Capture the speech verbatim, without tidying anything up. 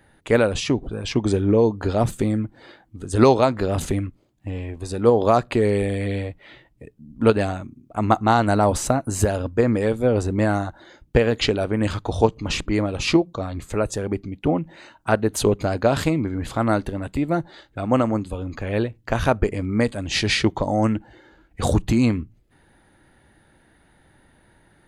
להקל על השוק. השוק זה לא גרפים, זה לא רק גרפים, וזה לא רק, לא יודע, מה ההנהלה עושה, זה הרבה מעבר, זה מהפרק של להבין איך הכוחות משפיעים על השוק, האינפלציה, ריבית מיתון, עד לתשואות האג"חים, ובמבחן האלטרנטיבה, והמון המון דברים כאלה. ככה באמת אנשי שוק ההון איכותיים,